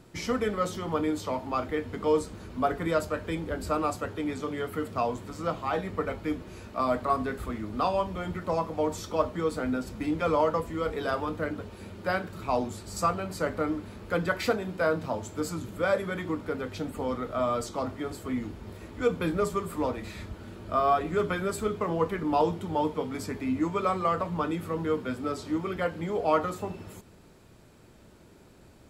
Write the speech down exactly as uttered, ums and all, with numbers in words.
You should invest your money in stock market because Mercury aspecting and Sun aspecting is on your fifth house. This is a highly productive uh, transit for you. Now I'm going to talk about Scorpio ascendants, being a lot of your eleventh and tenth house. Sun and Saturn conjunction in tenth house. This is very very good conjunction for uh, Scorpions for you. Your business will flourish. Uh, your business will promote it mouth to mouth publicity. You will earn a lot of money from your business. You will get new orders from